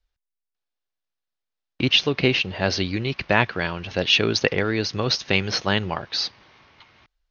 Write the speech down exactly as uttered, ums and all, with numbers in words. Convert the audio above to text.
Each location has a unique background that shows the area's most famous landmarks.